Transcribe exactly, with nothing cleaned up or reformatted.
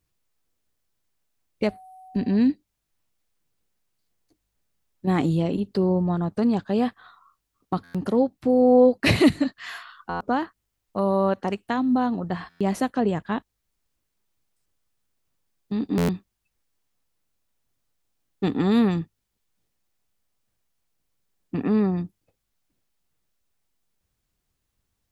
Tiap, mm-mm. Nah iya itu monoton ya kayak makan kerupuk, apa, oh, tarik tambang, udah biasa kali ya Kak. Mm-mm. Mm-mm. Mm-mm.